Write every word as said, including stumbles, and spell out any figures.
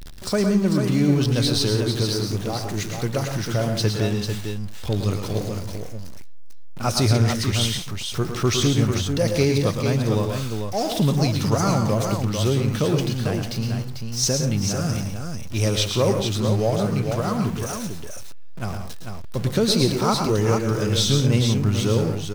claiming the review was necessary because the doctor's, their doctor's crimes had been, had been political only. Nazi hunters pers pers pursued him for decades, but Mengele ultimately drowned off the Brazilian coast in nineteen seventy-nine. He had a stroke, was in the water, and he drowned to death. Now, but because he had operated under an assumed name in Brazil,